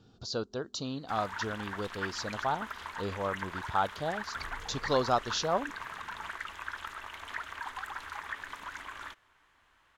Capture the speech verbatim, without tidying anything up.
episode thirteen of Journey with a Cinephile, a horror movie podcast. To close out the show,